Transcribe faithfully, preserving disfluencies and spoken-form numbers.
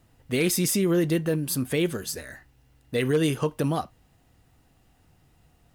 the A C C really did them some favors there. They really hooked them up.